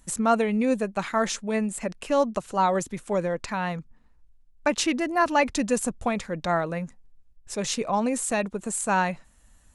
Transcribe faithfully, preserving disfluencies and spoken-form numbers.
His mother knew that the harsh winds had killed the flowers before their time, but she did not like to disappoint her darling, so she only said with a sigh,